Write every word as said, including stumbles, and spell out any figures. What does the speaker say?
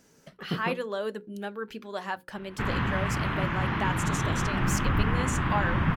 high to low, the number of people that have come into the intros and been like, that's disgusting, I'm skipping this, are